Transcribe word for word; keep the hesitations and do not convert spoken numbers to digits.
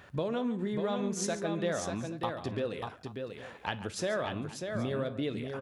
Bonum rerum secundarum octabilia, adversarum mirabilia.